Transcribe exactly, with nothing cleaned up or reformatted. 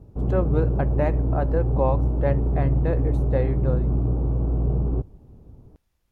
The monster will attack other cogs that enter its territory.